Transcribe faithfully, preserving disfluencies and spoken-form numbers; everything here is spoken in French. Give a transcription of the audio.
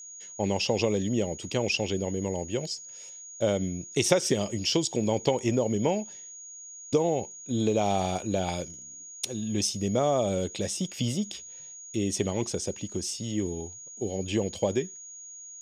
En en changeant la lumière, en tout cas, on change énormément l'ambiance. Euh, et ça, c'est un, une chose qu'on entend énormément dans la, la, le cinéma euh, classique, physique. Et c'est marrant que ça s'applique aussi au, au rendu en trois D.